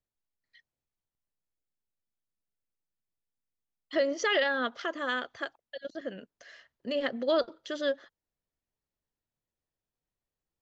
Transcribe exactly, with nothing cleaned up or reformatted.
很吓人啊，怕他他他就是很厉害，不过就是